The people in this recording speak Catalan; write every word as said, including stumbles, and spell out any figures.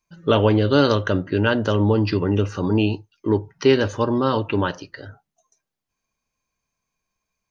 La guanyadora del Campionat del món juvenil femení l'obté de forma automàtica.